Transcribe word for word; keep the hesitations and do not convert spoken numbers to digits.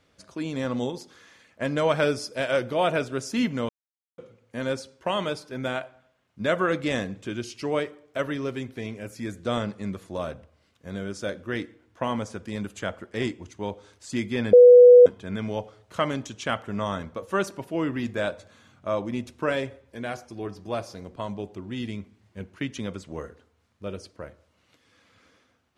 clean animals, and Noah has uh, God has received Noah and has promised in that never again to destroy every living thing as he has done in the flood. And it was that great promise at the end of chapter eight, which we'll see again in a moment, and then we'll come into chapter nine. But first, before we read that, uh, we need to pray and ask the Lord's blessing upon both the reading and preaching of his word. Let us pray.